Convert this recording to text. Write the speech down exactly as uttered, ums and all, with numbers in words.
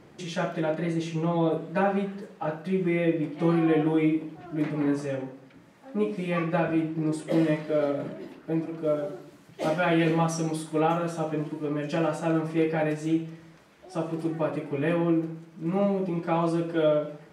șapte la treizeci și nouă, David atribuie victoriile lui, lui Dumnezeu. Nicăieri David nu spune că pentru că avea el masă musculară sau pentru că mergea la sală în fiecare zi s-a putut bate cu leul, nu din cauza că